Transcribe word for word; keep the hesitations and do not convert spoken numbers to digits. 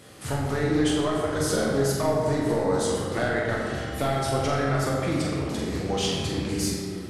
From the English to Africa service of the Voice of America, thanks for joining us on Peter in Washington, D C